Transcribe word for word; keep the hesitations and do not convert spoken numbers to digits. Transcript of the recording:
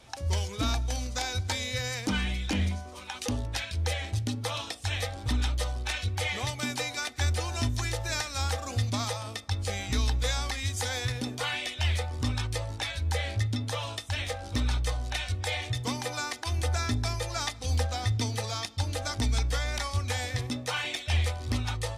Con la punta del pie. Baile con la punta del pie. Goce con la punta del pie. No me digas que tú no fuiste a la rumba. Si yo te avisé. Baile con la punta del pie. Goce con la punta del pie. Con la punta, con la punta, con la punta, con el peroné. Baile con la punta